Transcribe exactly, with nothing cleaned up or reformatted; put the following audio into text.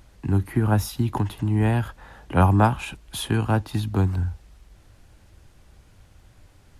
Nos cuirassiers continuèrent leur marche sur Ratisbonne.